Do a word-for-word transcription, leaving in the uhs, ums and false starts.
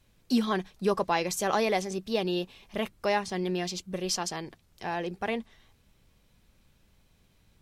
ihan joka paikassa. Siellä ajelee sellaisia pieniä rekkoja. Sen nimi on siis Brisasen ää, limpparin.